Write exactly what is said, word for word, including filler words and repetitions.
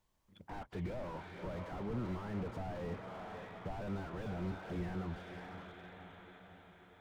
have to go. Like, I wouldn't mind if I got in that rhythm again of